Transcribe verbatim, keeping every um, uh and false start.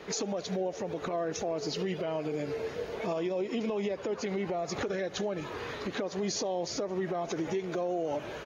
so much more from Bakari as far as his rebounding. And, uh, you know, even though he had thirteen rebounds, he could have had twenty because we saw several rebounds that he didn't go or